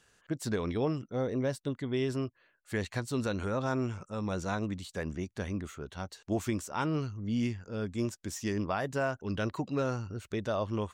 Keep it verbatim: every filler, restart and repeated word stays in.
Spitze der Union äh, Investment gewesen. Vielleicht kannst du unseren Hörern äh, mal sagen, wie dich dein Weg dahin geführt hat. Wo fing es an? Wie äh, ging es bis hierhin weiter? Und dann gucken wir später auch noch,